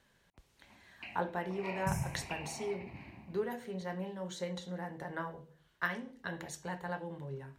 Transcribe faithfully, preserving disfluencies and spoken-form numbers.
El període expansiu dura fins a mil nou-cents noranta-nou, any en què esclata la bombolla.